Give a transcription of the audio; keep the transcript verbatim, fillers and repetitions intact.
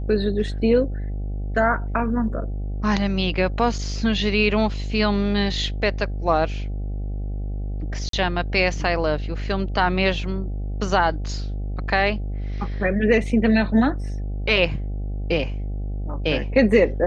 coisas do estilo, está à vontade. Olha, amiga, posso sugerir um filme espetacular que se chama P S I Love You. O filme está mesmo pesado, ok? Ok, mas é assim também romance? É, é, Ok. é. Quer dizer,